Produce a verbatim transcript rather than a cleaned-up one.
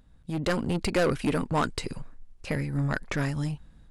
"You don't need to go if you don't want to," Carrie remarked dryly.